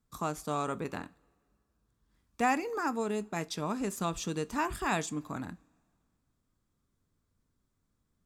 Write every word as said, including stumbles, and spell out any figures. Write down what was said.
خواسته ها رو بدن. در این موارد بچه ها حساب شده تر خرج میکنن.